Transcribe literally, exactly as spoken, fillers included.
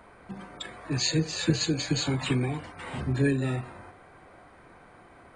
ce, ce, ce sentiment de la